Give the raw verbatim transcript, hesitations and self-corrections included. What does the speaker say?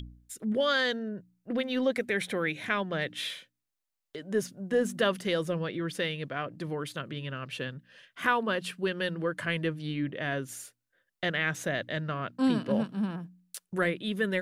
One, when you look at their story, how much this this dovetails on what you were saying about divorce not being an option, how much women were kind of viewed as an asset and not people, mm-hmm, mm-hmm. right? Even their